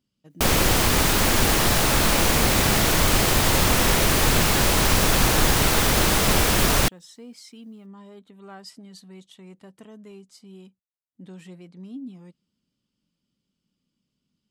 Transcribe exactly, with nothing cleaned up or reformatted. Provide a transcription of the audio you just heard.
Часи сім'ї мають власні звичаї та традиції, дуже відмінні